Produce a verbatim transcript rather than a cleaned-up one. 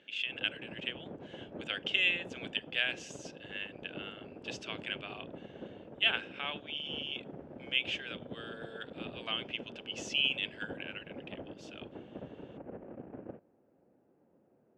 at our dinner table with our kids and with their guests, and um, just talking about, yeah, how we make sure that we're uh, allowing people to be seen and heard at our dinner table. So